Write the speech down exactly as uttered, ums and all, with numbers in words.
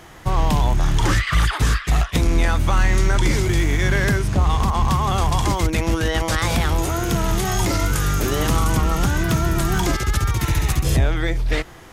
Oh, and you find the beauty it is called. Everything